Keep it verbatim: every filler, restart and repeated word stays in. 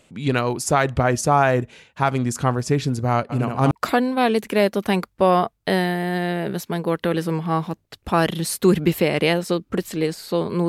you know, side by side, having these conversations about, you know, I'm kan være litt greit å tenke på eh, hvis man går til å liksom ha hatt par storbyferie, så plutselig så nå